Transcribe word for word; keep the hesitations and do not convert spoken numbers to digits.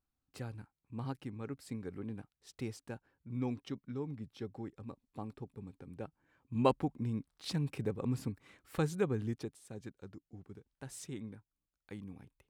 ꯆꯥꯅ ꯃꯍꯥꯛꯀꯤ ꯃꯔꯨꯞꯁꯤꯡꯒ ꯂꯣꯏꯅꯅ ꯁ꯭ꯇꯦꯖꯇ ꯅꯣꯡꯆꯨꯞꯂꯣꯝꯒꯤ ꯖꯒꯣꯏ ꯑꯃ ꯄꯥꯡꯊꯣꯛꯄ ꯃꯇꯝꯗ ꯃꯄꯨꯛꯅꯤꯡ ꯆꯪꯈꯤꯗꯕ ꯑꯃꯁꯨꯡ ꯐꯖꯗꯕ ꯂꯤꯆꯠ-ꯁꯥꯖꯠ ꯑꯗꯨ ꯎꯕꯗ ꯇꯁꯦꯡꯅ ꯑꯩ ꯅꯨꯡꯉꯥꯏꯇꯦ ꯫